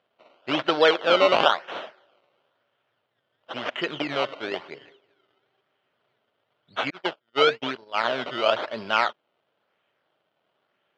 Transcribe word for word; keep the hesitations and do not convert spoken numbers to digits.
He's the way in and out. He couldn't be more clear here. Jesus would be lying to us and not